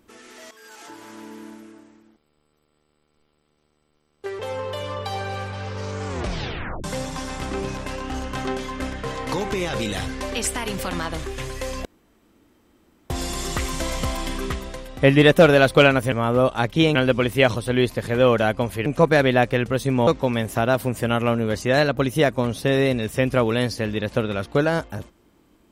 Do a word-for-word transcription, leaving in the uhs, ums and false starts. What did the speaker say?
COPE Ávila. Estar informado. El director de la Escuela Nacional aquí en el de Policía, José Luis Tejedor, ha confirmado en COPE Ávila que el próximo comenzará a funcionar la Universidad de la Policía con sede en el centro abulense. El director de la escuela